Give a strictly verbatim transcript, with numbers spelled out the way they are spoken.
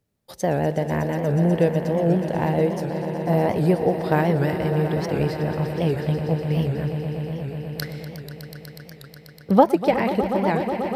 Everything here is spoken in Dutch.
Daarna naar een moeder met een hond uit, uh, hier opruimen en nu dus deze aflevering opnemen. Wat ik je eigenlijk vandaag